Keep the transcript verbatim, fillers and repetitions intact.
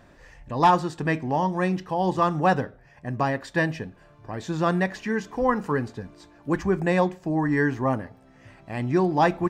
It allows us to make long-range calls on weather, and by extension, prices on next year's corn, for instance, which we've nailed four years running. And you'll like what